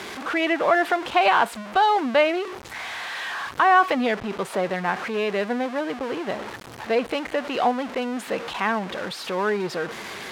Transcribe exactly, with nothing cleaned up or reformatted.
created order from chaos. Boom, baby. I often hear people say they're not creative, and they really believe it. They think that the only things that count are stories or